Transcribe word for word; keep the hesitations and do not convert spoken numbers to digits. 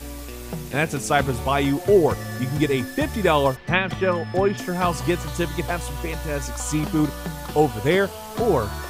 and that's at Cypress Bayou. Or you can get a fifty dollar half shell Oyster House gift certificate, have some fantastic seafood over there. Or